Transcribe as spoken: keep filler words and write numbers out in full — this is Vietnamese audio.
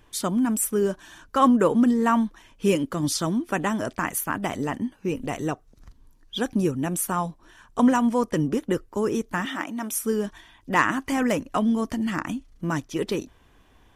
sống năm xưa, có ông Đỗ Minh Long hiện còn sống và đang ở tại xã Đại Lãnh, huyện Đại Lộc. Rất nhiều năm sau, ông Long vô tình biết được cô y tá Hải năm xưa đã theo lệnh ông Ngô Thanh Hải mà chữa trị.